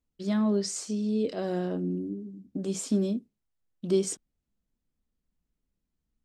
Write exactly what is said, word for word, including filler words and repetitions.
Bien aussi euh, dessiner, dessin.